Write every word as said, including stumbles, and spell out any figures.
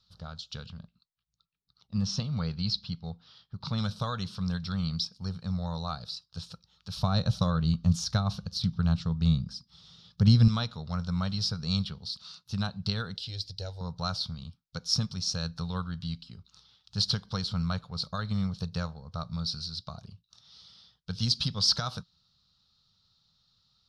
of God's judgment. In the same way, these people who claim authority from their dreams live immoral lives, def- defy authority, and scoff at supernatural beings. But even Michael, one of the mightiest of the angels, did not dare accuse the devil of blasphemy, but simply said, "The Lord rebuke you." This took place when Michael was arguing with the devil about Moses' body. But these people scoff at